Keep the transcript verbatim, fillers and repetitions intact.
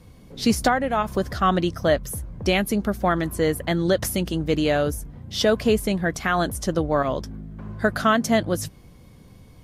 She started off with comedy clips, dancing performances, and lip-syncing videos, showcasing her talents to the world. Her content was